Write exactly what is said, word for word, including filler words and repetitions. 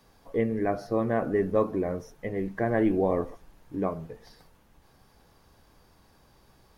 En la zona de Docklands en el Canary Wharf, Londres.